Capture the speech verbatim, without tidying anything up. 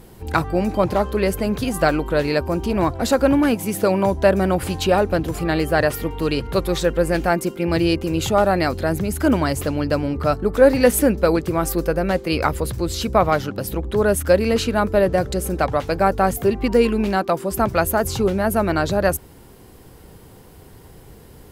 Acum, contractul este închis, dar lucrările continuă, așa că nu mai există un nou termen oficial pentru finalizarea structurii. Totuși, reprezentanții Primăriei Timișoara ne-au transmis că nu mai este mult de muncă. Lucrările sunt pe ultima sută de metri, a fost pus și pavajul pe structură, scările și rampele de acces sunt aproape gata, stâlpii de iluminat au fost amplasați și urmează amenajarea